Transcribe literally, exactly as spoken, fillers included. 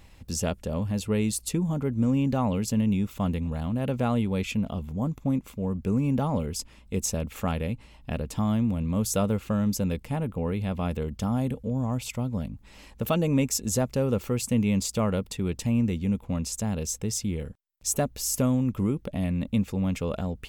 Zepto has raised two hundred million dollars in a new funding round at a valuation of one point four billion dollars, it said Friday, at a time when most other firms in the category have either died or are struggling. The funding makes Zepto the first Indian startup to attain the unicorn status this year. StepStone Group, an influential L P